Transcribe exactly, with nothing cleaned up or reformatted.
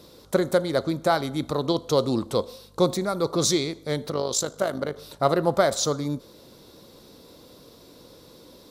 trentamila quintali di prodotto adulto. Continuando così, entro settembre avremo perso l'intero